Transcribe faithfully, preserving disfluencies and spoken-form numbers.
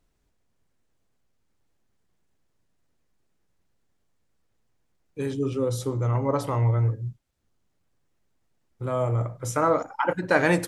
ايه جورج وسوف ده؟ انا اول مره اسمع مغني. لا لا، بس انا عارف انت اغاني